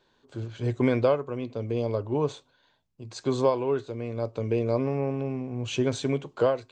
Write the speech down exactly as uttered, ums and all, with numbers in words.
Recomendaram para mim também Alagoas. E diz que os valores também lá também lá não, não, não chegam a ser muito caros.